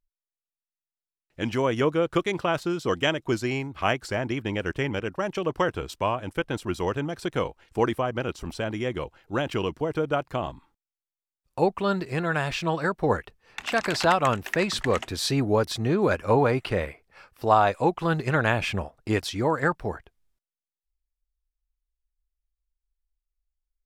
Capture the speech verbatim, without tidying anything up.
Enjoy yoga, cooking classes, organic cuisine, hikes, and evening entertainment at Rancho La Puerta Spa and Fitness Resort in Mexico, forty-five minutes from San Diego. rancho la puerta dot com. Oakland International Airport. Check us out on Facebook to see what's new at O A K. Fly Oakland International. It's your airport.